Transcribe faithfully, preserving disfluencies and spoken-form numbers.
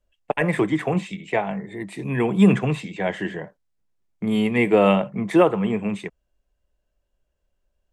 把你手机重启一下，是是那种硬重启一下试试。你那个你知道怎么硬重启吗？